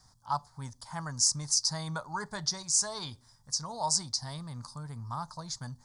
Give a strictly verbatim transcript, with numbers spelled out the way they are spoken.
Up with Cameron Smith's team, Ripper G C. It's an all-Aussie team, including Mark Leishman